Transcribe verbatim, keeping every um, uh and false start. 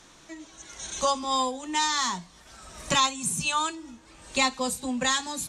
Como una tradición que acostumbramos